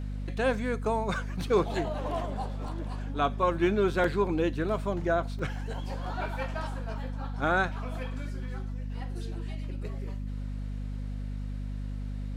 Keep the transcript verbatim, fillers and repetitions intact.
C'est un vieux con. La pauvre lune nous a journée, tu l'enfant de garce. Hein?